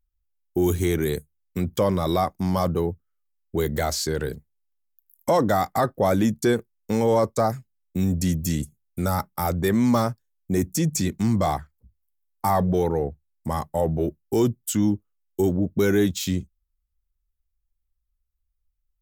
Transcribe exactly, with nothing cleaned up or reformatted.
ohere ntọala mmadụ wegasịrị. Ọ ga-akwalite nghọta, ndidi na adịmma n'etiti mba, agbụrụ ma ọ bụ otu okpukperechi.